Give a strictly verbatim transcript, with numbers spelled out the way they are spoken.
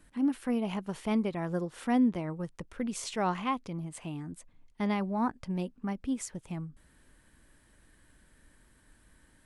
I'm afraid I have offended our little friend there with the pretty straw hat in his hands, and I want to make my peace with him."